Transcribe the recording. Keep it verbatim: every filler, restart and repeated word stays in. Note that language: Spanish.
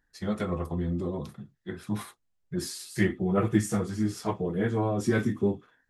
Si no te lo recomiendo, es, uf, es sí, como un artista, no sé si es japonés o asiático,